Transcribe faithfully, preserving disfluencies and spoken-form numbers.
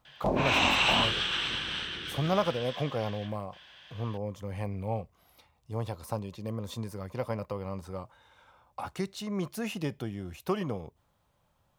かお願いします。そんな中でね、今回あのまあ本能寺の変のよんひゃくさんじゅういちねんめの真実が明らかになったわけなんですが、明智光秀という一人の